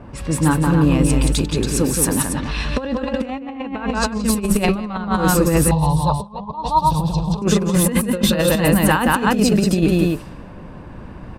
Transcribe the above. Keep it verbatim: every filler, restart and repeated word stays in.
Jeste znakovni jezik, čitaju sa usana. Pored ove teme, bavit ćemo se i temama koje su vezane za družimo se do šesnaest sati i će biti